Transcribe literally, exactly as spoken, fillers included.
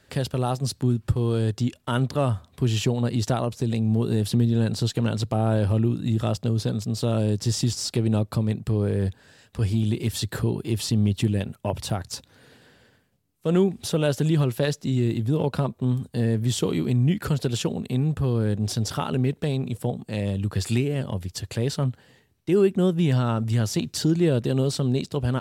Kasper Larsens bud på øh, de andre positioner i startopstillingen mod øh, F C Midtjylland, så skal man altså bare øh, holde ud i resten af udsendelsen. Så øh, til sidst skal vi nok komme ind på, øh, på hele F C K, F C Midtjylland optakt. For nu, så lad os da lige holde fast i, i Hvidovre-kampen. Uh, vi så jo en ny konstellation inde på uh, den centrale midtbane i form af Lukas Lea og Victor Claesson. Det er jo ikke noget, vi har, vi har set tidligere. Det er noget, som Næstrup han har